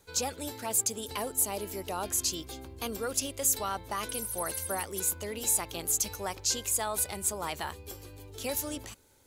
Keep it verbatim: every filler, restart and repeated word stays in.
Gently press to the outside of your dog's cheek and rotate the swab back and forth for at least thirty seconds to collect cheek cells and saliva. Carefully